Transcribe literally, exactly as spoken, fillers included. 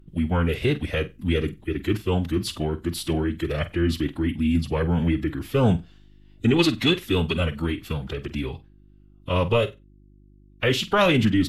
we weren't a hit. We had we had a we had a good film, good score, good story, good actors. We had great leads. Why weren't we a bigger film? And it was a good film, but not a great film type of deal. Uh, but I should probably introduce